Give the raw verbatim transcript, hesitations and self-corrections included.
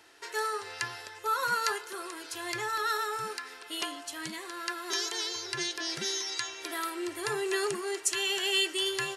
রামধনু মুছে দিয়ে